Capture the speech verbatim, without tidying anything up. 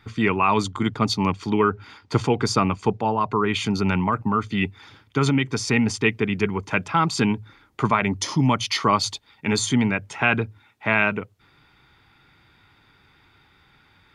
Murphy allows Gutekunst and Lafleur to focus on the football operations, and then Mark Murphy doesn't make the same mistake that he did with Ted Thompson, providing too much trust and assuming that Ted had